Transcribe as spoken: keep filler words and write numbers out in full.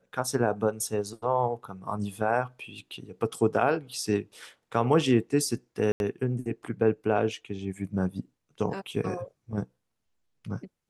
quand c'est la bonne saison, comme en hiver, puis qu'il n'y a pas trop d'algues, c'est quand moi j'y étais, c'était une des plus belles plages que j'ai vues de ma vie. Ah, Donc, euh, ah. ouais, ouais.